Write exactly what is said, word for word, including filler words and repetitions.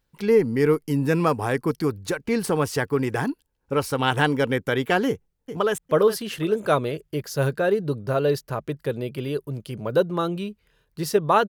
ले मेरो इन्जिनमा भएको त्यो जटिल समस्याको निदान र समाधान गर्ने तरिकाले मलाई पड़ोसी श्रीलंका में एक सहकारी दुग्धालय स्थापित करने के लिए उनकी मदद मांगी, जिसे बाद